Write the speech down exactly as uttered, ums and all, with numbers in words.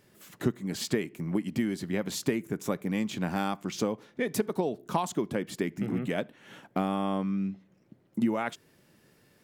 cooking a steak. And what you do is if you have a steak that's like an inch and a half or so, a typical Costco type steak that mm-hmm. you would get, um, you actually